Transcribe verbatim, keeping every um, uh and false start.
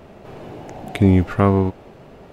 Can you probably